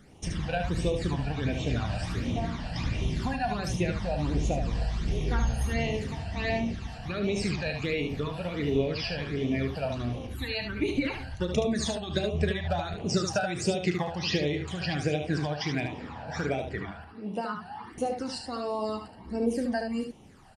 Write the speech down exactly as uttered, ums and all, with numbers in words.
Bratko se osobom druge nacionalnosti. Koji je najbolji aktualni u Saboru? Kako se... Da li misliš da je gej dobro ili loše ili neutralno? Svejedno mi je. Po tome samo da li treba zaustaviti svaki pokušaj počinja za ratne zločine Hrvatima? Da, zato što mislim da ni